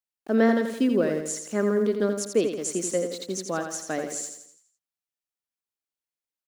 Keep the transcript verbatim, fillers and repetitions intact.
A man of few words, Cameron did not speak as he searched his wife's face.